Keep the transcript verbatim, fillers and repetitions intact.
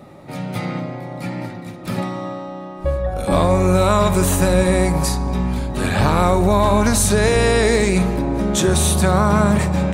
All of the things that I wanna say just aren't